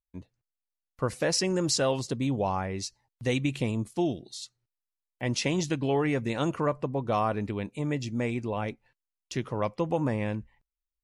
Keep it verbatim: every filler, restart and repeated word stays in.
professing themselves to be wise, they became fools, and changed the glory of the uncorruptible God into an image made like to corruptible man,